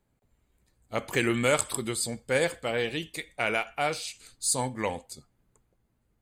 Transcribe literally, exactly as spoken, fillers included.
Après le meurtre de son père par Eric à la hache sanglante.